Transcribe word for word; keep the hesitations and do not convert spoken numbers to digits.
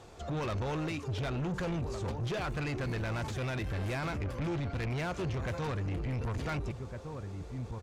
Scuola volley Gianluca Nuzzo, già atleta della nazionale italiana e pluripremiato giocatore dei più importanti giocatori dei più importanti